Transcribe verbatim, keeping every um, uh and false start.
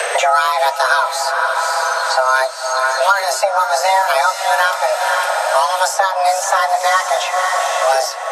arrive at the house. So I wanted to see what was there, and I opened it up, and all of a sudden inside the package was